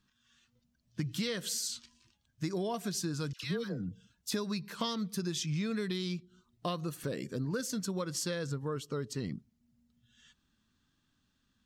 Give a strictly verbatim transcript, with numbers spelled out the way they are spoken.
The gifts, the offices are given till we come to this unity of the faith. And listen to what it says in verse thirteen.